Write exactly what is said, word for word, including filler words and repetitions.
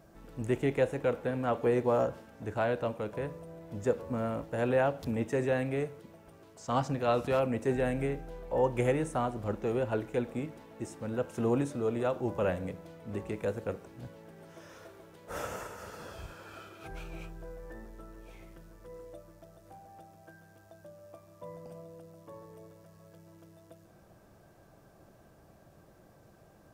देखिए कैसे करते हैं, मैं आपको एक बार दिखा देता हूँ करके। जब पहले आप नीचे जाएंगे, सांस निकालते हुए आप नीचे जाएंगे और गहरी सांस भरते हुए हल्की हल्की इस मतलब स्लोली स्लोली आप ऊपर आएंगे। देखिए कैसे करते हैं।